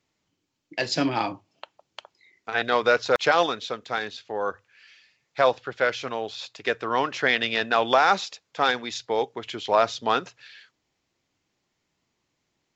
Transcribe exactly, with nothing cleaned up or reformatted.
uh, somehow. I know that's a challenge sometimes for health professionals to get their own training in. Now, last time we spoke, which was last month,